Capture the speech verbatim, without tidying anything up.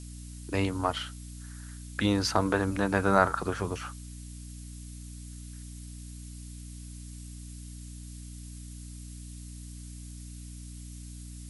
Neyim var? Bir insan benimle neden arkadaş olur?